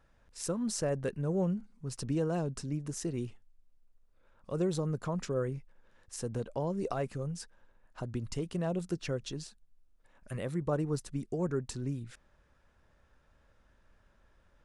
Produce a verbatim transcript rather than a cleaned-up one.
Some said that no one was to be allowed to leave the city. Others, on the contrary, said that all the icons had been taken out of the churches and everybody was to be ordered to leave.